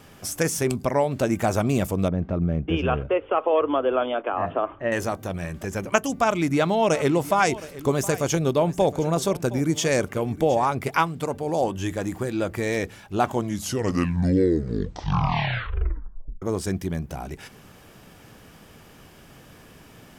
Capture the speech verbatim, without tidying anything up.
Stessa impronta di casa mia, fondamentalmente. Sì, sì, la stessa forma della mia casa. Eh, esattamente, esattamente. Ma tu parli di amore e lo fai, come stai facendo da un po', con una sorta di ricerca un po' anche antropologica di quella che è la condizione dell'uomo. Cose sentimentali.